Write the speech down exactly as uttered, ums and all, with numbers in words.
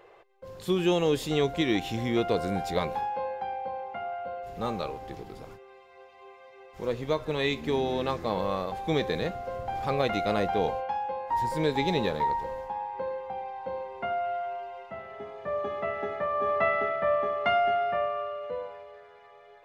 通常の牛に起きる皮膚病とは全然違うんだ。なんだろうっていうことさ、これは被爆の影響なんかは含めてね、考えていかないと説明できないんじゃないかと。